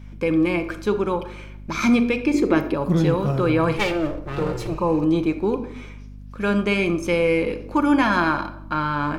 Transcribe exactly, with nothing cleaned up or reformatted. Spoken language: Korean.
때문에 그쪽으로 많이 뺏길 수밖에 없죠. 그러니까요. 또 여행 또 즐거운 일이고. 그런데 이제 코로나 아,